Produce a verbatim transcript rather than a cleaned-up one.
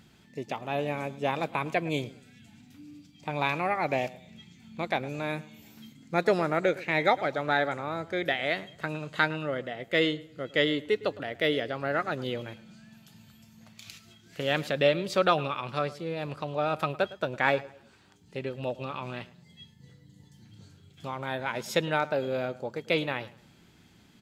Thì chọn đây giá là tám trăm nghìn. Thằng lá nó rất là đẹp. Nó cạnh nói chung là nó được hai gốc ở trong đây và nó cứ đẻ thân thân rồi đẻ cây, rồi cây tiếp tục đẻ cây ở trong đây rất là nhiều này. Thì em sẽ đếm số đầu ngọn thôi chứ em không có phân tích từng cây. Thì được một ngọn này. Ngọn này lại sinh ra từ của cái cây này.